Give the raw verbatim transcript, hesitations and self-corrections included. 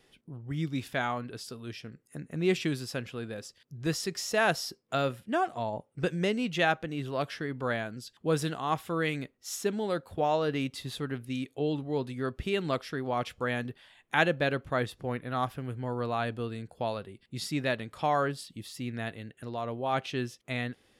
really found a solution. And, and the issue is essentially this. The success of not all, but many Japanese luxury brands was in offering similar quality to sort of the old world European luxury watch brand at a better price point and often with more reliability and quality. You see that in cars, you've seen that in, in a lot of watches, and